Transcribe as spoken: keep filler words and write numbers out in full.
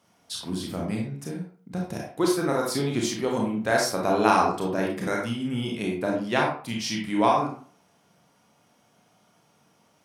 esclusivamente da te. Queste narrazioni che ci piovono in testa dall'alto, dai gradini e dagli attici più alti